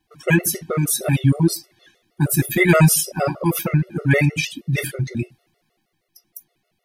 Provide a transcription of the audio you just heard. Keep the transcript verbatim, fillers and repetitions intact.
principles are used, but the figures are often arranged differently.